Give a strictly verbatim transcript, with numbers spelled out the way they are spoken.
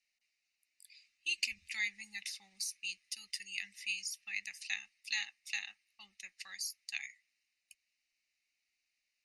He kept driving at full speed, totally unfazed by the flap, flap, flap of the first tire.